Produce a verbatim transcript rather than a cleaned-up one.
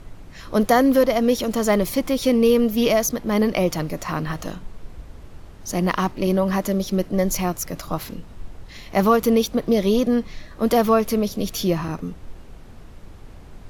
Und dann würde er mich unter seine Fittiche nehmen, wie er es mit meinen Eltern getan hatte. Seine Ablehnung hatte mich mitten ins Herz getroffen. Er wollte nicht mit mir reden und er wollte mich nicht hier haben.